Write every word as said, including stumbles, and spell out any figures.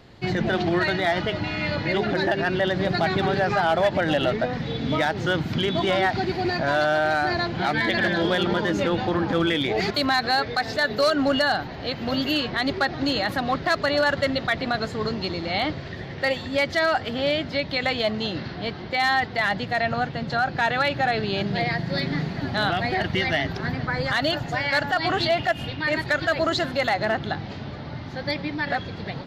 क्षेत्र बोर्ड जे आहे ते जो खड्डा खाणलेला ते पाठीमागे असा आडवा पडलेला होता। याचं फ्लिप जे आहे आमच्याकडे मोबाईलमध्ये सेव्ह करून ठेवलेली आहे। पाठीमागं पश्चात दोन मुलं, एक मुलगी आणि पत्नी असा मोठा परिवार त्यांनी पाठीमागं सोडून गेलेले आहे। तर याच्या हे जे केलं यांनी हे त्या त्या अधिकाऱ्यांवर त्यांच्यावर कारवाई करावी यांनी। आणि कर्ता पुरुष एकच, कर्ता पुरुषच गेलाय घरातला।